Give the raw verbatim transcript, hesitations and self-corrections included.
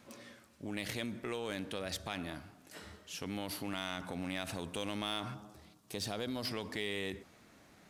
un ejemplo en toda España. Somos una comunidad autónoma que sabemos lo que